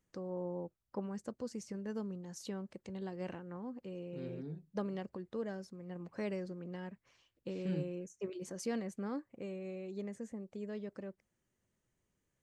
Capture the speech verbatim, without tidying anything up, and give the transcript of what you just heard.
tanto como esta posición de dominación que tiene la guerra, ¿no? Eh, Ujú. dominar culturas, dominar mujeres, dominar Hmm. eh, civilizaciones, ¿no? Eh, y en ese sentido yo creo